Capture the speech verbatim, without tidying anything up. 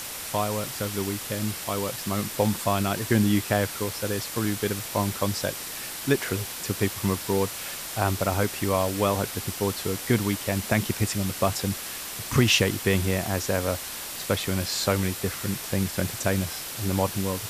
fireworks over the weekend. Fireworks at the moment, bonfire night. If you're in the U K, of course, that is probably a bit of a foreign concept, literally, to people from abroad. Um, but I hope you are well. Hope you're looking forward to a good weekend. Thank you for hitting on the button. Appreciate you being here as ever, especially when there's so many different things to entertain us in the modern world.